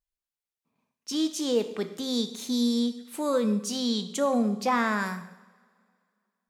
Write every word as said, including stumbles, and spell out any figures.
机械不地起，粪迹重炸。